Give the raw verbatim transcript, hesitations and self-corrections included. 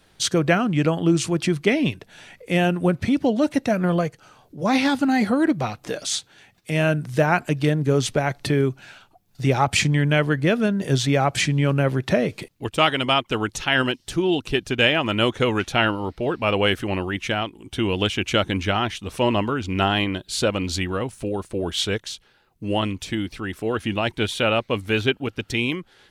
go down, you don't lose what you've gained. And when people look at that and they're like, why haven't I heard about this? And that, again, goes back to the option you're never given is the option you'll never take. We're talking about the retirement toolkit today on the NOCO Retirement Report. By the way, if you want to reach out to Alicia, Chuck, and Josh, the phone number is nine seven zero, four four six, one two three four. If you'd like to set up a visit with the team,